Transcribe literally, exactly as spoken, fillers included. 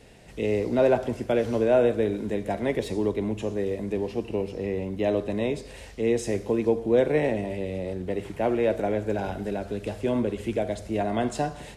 Eh, una de las principales novedades del, del carnet, que seguro que muchos de, de vosotros eh, ya lo tenéis, es el código cu erre, eh, el verificable a través de la, de la aplicación Verifica Castilla-La Mancha,